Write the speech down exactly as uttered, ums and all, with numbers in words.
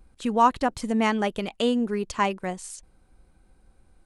She walked up to the man like an angry tigress.